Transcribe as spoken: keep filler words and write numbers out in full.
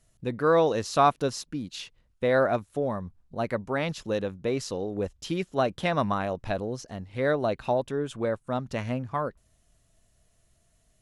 The girl is soft of speech, fair of form, like a branchlet of basil, with teeth like chamomile petals and hair like halters wherefrom to hang heart.